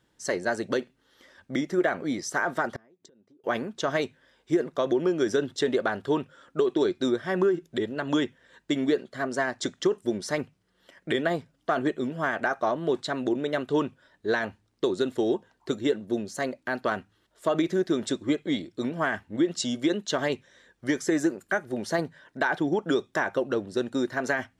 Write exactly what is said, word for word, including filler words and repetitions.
xảy ra dịch bệnh. Bí thư Đảng ủy xã Vạn Thái Trần Thị Oánh cho hay hiện có bốn mươi người dân trên địa bàn thôn độ tuổi từ hai mươi đến năm mươi tình nguyện tham gia trực chốt vùng xanh. Đến nay, toàn huyện Ứng Hòa đã có một trăm bốn mươi lăm thôn, làng, tổ dân phố thực hiện vùng xanh an toàn. Phó Bí thư Thường trực huyện ủy Ứng Hòa Nguyễn Chí Viễn cho hay việc xây dựng các vùng xanh đã thu hút được cả cộng đồng dân cư tham gia.